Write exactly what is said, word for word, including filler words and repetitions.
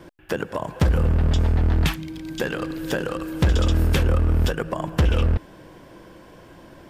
Fed up on fed up. Fed up, fed up, fed up, fed up, fed up on fed up.